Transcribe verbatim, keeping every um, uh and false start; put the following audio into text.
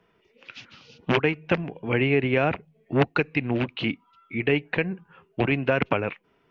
உடைத்தம் வழியறியார் ஊக்கத்தின் ஊக்கி, இடைக்கண் முறிந்தார் பலர்.